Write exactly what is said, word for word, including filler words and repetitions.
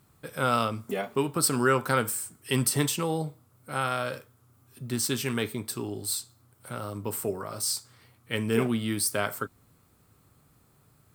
Um, yeah. But we'll put some real kind of intentional uh, decision-making tools um, before us. And then yeah. we use that for